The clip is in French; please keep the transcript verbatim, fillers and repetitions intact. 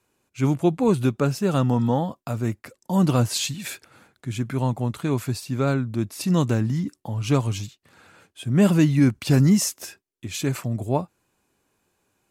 Je vous propose de passer un moment avec Andras Schiff, que j'ai pu rencontrer au festival de Tsinandali en Géorgie. Ce merveilleux pianiste et chef hongrois